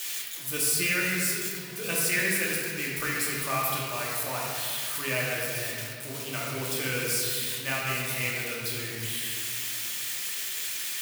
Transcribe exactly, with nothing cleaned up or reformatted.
The series, a series that has been previously crafted by quite creative and, you know, auteurs now being handed into